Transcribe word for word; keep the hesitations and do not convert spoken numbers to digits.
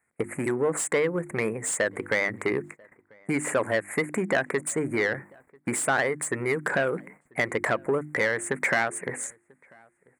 "If you will stay with me," said the Grand Duke, "you shall have fifty ducats a year, besides a new coat and a couple of pairs of trousers."